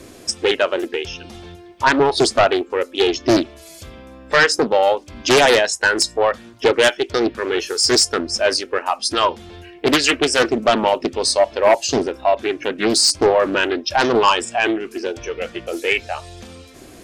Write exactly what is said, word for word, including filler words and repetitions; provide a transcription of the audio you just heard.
data validation. I'm also studying for a PhD. First of all, G I S stands for Geographical Information Systems, as you perhaps know. It is represented by multiple software options that help introduce, store, manage, analyze, and represent geographical data.